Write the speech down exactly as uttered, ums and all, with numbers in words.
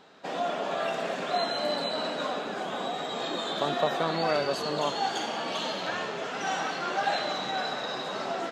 Quanta fiamma è questa qua?